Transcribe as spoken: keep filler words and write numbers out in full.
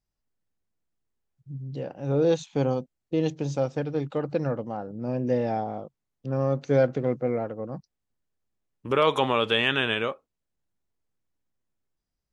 Ya, entonces, pero tienes pensado hacerte el corte normal, no el de la... No quedarte con el pelo largo, ¿no? Bro, como lo tenía en enero.